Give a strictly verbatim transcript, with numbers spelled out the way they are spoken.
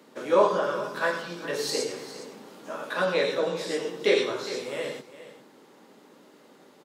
ယောဟန်အခန်းကြီး၂၀အခန်းငယ်၃၁မှာဆိုရင်